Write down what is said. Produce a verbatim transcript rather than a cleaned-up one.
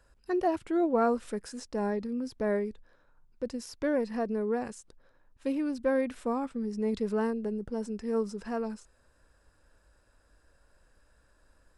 And after a while Phrixus died and was buried, but his spirit had no rest, for he was buried far from his native land in the pleasant hills of Hellas.